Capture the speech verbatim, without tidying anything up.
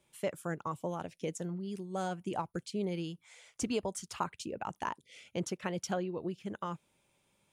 fit for an awful lot of kids. And we love the opportunity to be able to talk to you about that and to kind of tell you what we can offer